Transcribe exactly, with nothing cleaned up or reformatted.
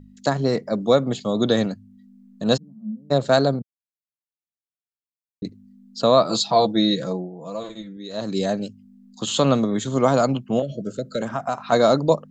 بتفتح لي أبواب مش موجودة هنا. الناس فعلا سواء أصحابي أو قرايبي أهلي يعني، خصوصا لما بيشوف الواحد عنده طموح وبيفكر يحقق حاجة أكبر